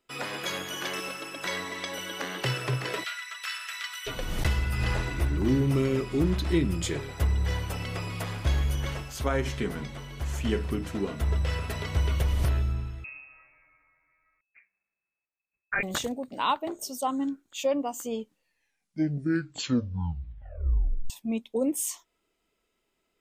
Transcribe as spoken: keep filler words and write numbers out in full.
Blume und Inge. Zwei Stimmen, vier Kulturen. Einen schönen guten Abend zusammen. Schön, dass Sie den Weg mit uns